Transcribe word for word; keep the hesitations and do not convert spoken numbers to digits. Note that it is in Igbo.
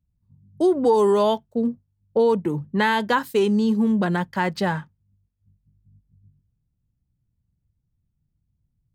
Ụgbọrọ ọkụ odo na-agafe n'ihu mgbanaka J A.